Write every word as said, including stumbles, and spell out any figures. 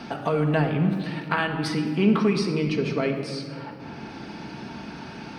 own name, and we see increasing interest rates